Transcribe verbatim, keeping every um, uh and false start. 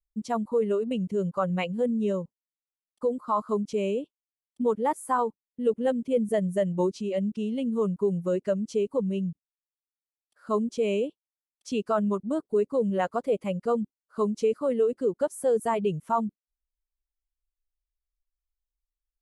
trong khôi lỗi bình thường còn mạnh hơn nhiều. Cũng khó khống chế. Một lát sau, Lục Lâm Thiên dần dần bố trí ấn ký linh hồn cùng với cấm chế của mình. Khống chế. Chỉ còn một bước cuối cùng là có thể thành công, khống chế khôi lỗi cửu cấp sơ giai đỉnh phong.